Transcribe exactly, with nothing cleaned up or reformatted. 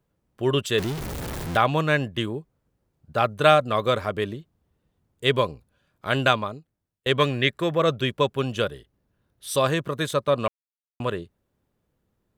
Puducherry, Daman and Diu, Dadra Nagar Haveli ଏବଂ ଆଣ୍ଡାମାନ ଏବଂ ନିକୋବର ଦ୍ୱୀପପୁଞ୍ଜରେ ଶହେ ପ୍ରତିଶତ ନ ରେ